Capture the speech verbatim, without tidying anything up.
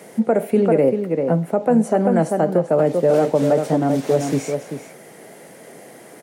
Un perfil grec. Em fa pensar en una estàtua que vaig veure quan vaig anar amb tu a Assisi.